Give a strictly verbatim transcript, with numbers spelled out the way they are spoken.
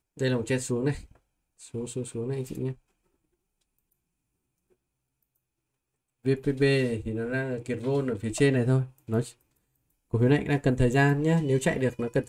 Đây là một chen xuống này, xuống xuống xuống này anh chị nhé. vê pê bê thì nó đang là kiệt vôn ở phía trên này thôi. Nó cổ phiếu này đang cần thời gian nhé, nếu chạy được nó cần